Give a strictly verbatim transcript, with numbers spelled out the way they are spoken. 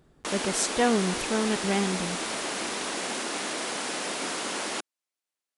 like a stone thrown at random.